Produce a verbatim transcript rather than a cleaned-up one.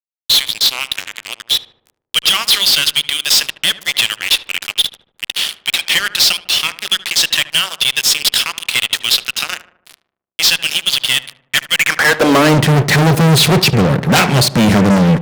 Susan Sontag and others. But John Searle says we do this in every generation when it comes to it. We compare it to some popular piece of technology that seems complicated to us at the time. He said when he was a kid, everybody compared the mind to a telephone switchboard. That must be how the mind